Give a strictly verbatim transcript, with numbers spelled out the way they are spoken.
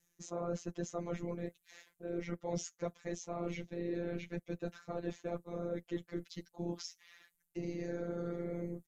Ça, c'était ça ma journée. Euh, je pense qu'après ça, je vais, euh, je vais peut-être aller faire euh, quelques petites courses et, euh,